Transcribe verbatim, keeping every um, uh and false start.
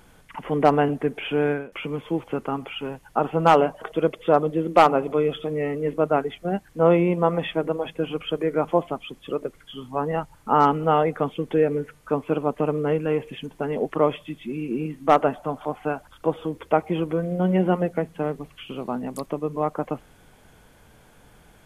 fundamenty przy przemysłówce, tam przy Arsenale, które trzeba będzie zbadać, bo jeszcze nie, nie zbadaliśmy. No i mamy świadomość też, że przebiega fosa przez środek skrzyżowania, a no i konsultujemy z konserwatorem, na ile jesteśmy w stanie uprościć i, i zbadać tą fosę w sposób taki, żeby no nie zamykać całego skrzyżowania, bo to by była katastrofa.